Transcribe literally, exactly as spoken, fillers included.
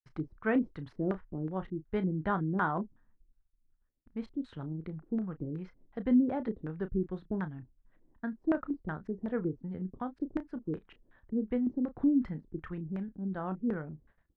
He's disgraced himself by what he's been and done now. Mister Slide in former days had been the editor of the People's Banner, and circumstances had arisen in consequence of which there had been some acquaintance between him and our hero,